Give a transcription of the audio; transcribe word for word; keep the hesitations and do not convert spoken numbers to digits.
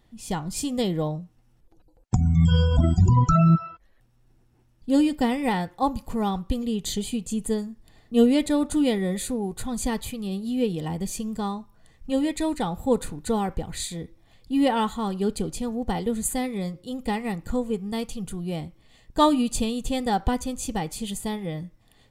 详细内容。由于感染 Omicron 病例持续激增，纽约州住院人数创下去年一月以来的新高。纽约州长霍楚周二表示，一月二号有九千五百六十三人因感染 COVID 十九 住院，高于前一天的八千七百七十三人。